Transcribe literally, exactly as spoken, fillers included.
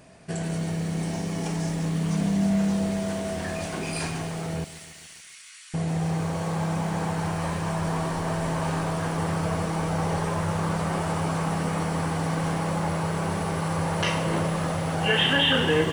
Yaşlı